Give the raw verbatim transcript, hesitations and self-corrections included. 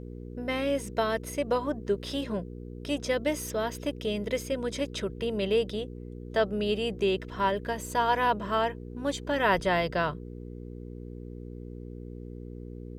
मैं इस बात से बहुत दुखी हूँ कि जब इस स्वास्थ्य केंद्र से मुझे छुट्टी मिलेगी तब मेरी देखभाल का सारा भार मुझ पर आ जाएगा।